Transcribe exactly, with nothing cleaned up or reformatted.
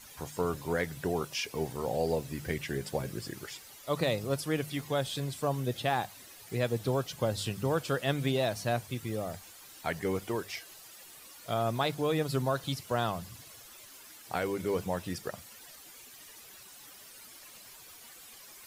prefer Greg Dortch over all of the Patriots wide receivers. Okay, let's read a few questions from the chat. We have a Dortch question. Dortch or M V S, half P P R? I'd go with Dortch. Uh, Mike Williams or Marquise Brown? I would go with Marquise Brown.